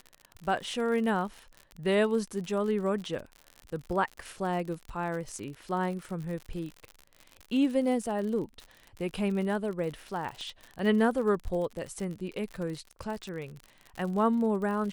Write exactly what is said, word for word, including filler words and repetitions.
But sure enough, there was the Jolly Roger, the black flag of piracy flying from her peak. Even as I looked, there came another red flash, and another report that sent the echoes clattering, and one more round